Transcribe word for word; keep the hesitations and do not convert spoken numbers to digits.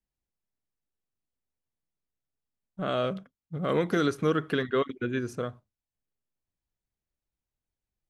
آه. آه، ممكن السنوركلينج هو اللذيذ الصراحة.